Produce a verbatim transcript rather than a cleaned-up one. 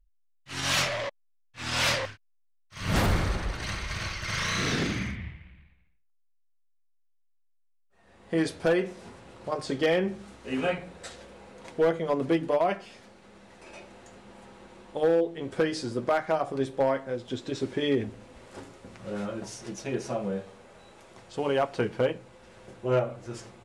Here's Pete once again. Evening. Working on the big bike. All in pieces. The back half of this bike has just disappeared. Uh, it's, it's here somewhere. So what are you up to, Pete? Well, just